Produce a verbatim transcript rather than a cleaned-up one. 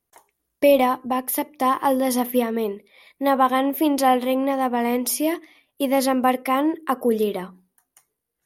Pere va acceptar el desafiament, navegant fins al Regne de València i desembarcant a Cullera.